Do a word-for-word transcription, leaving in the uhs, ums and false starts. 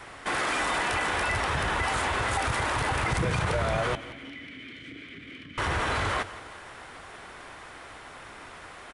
Questa